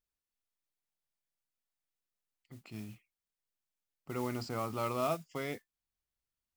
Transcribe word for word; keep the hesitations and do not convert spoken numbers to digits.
Ok. Pero bueno, Sebas, la verdad fue